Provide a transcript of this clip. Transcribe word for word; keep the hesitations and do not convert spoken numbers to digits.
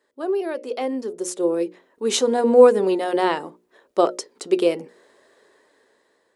When we are at the end of the story, we shall know more than we know now. But, to begin,